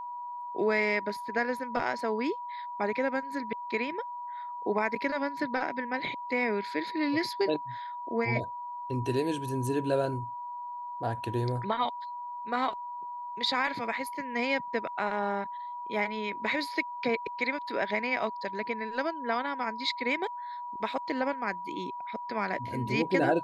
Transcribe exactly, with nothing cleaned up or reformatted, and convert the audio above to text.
وبس ده لازم بقى اسويه. بعد كده بنزل بالكريمه، وبعد كده بنزل بقى بالملح بتاعي والفلفل الاسود. لا، انت ليه مش بتنزلي بلبن مع الكريمة؟ وما هو ما هو مش عارفه، بحس ان هي بتبقى، يعني بحس الك- الكريمه بتبقى غنيه اكتر، لكن اللبن لو انا ما عنديش كريمه بحط اللبن مع الدقيق، احط معلقتين انت دقيق ممكن كده. عارف